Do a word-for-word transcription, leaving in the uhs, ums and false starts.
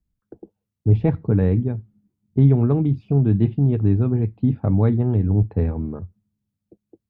Mes chers collègues, ayons l'ambition de définir des objectifs à moyen et long terme.